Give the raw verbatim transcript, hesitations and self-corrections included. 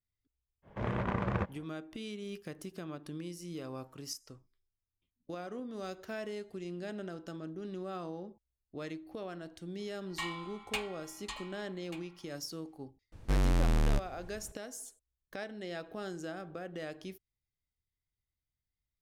Jumapili katika matumizi ya Wakristo. Warumi wa kale kulingana na utamaduni wao walikuwa wanatumia mzunguko wa siku nane wiki ya soko. Katika muda wa Augustus, karne ya kwanza baada ya kifo